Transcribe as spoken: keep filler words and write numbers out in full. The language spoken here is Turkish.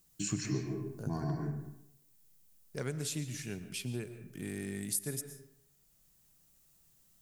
Suçlu. Evet. Mali. Ya ben de şey düşünüyorum. Şimdi e, ister istemez